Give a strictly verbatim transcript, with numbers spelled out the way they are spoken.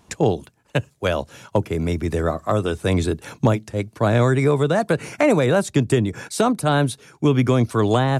told. Well, okay, maybe there are other things that might take priority over that. But anyway, let's continue. Sometimes we'll be going for laughs